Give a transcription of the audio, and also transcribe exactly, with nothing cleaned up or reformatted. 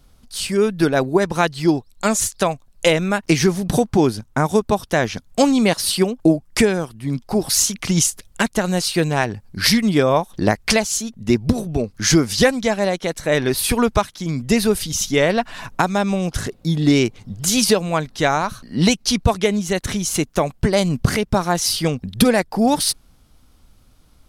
Mathieu de la web radio Instant M et je vous propose un reportage en immersion au cœur d'une course cycliste internationale junior, la classique des Bourbons. Je viens de garer la quatre L sur le parking des officiels. À ma montre, il est dix heures moins le quart. L'équipe organisatrice est en pleine préparation de la course.